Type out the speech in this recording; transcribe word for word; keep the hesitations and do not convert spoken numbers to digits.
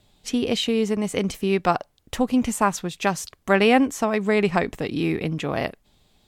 issues in this interview, but talking to Sass was just brilliant, so I really hope that you enjoy it.